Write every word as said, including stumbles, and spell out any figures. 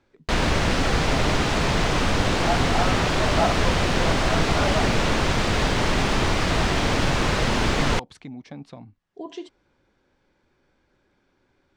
Kopským učencom. Určite.